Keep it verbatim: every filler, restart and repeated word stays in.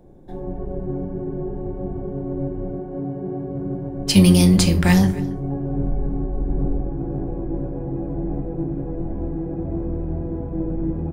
Tuning into breath,